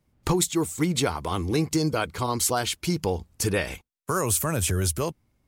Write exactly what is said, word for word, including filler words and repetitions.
Post your free job on linkedin dot com slash people today. Burrow's furniture is built